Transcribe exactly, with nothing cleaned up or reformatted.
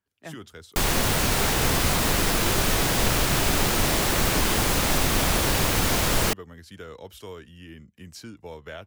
Ja. syvogtres. Man kan sige, der opstår i en, en tid, hvor verden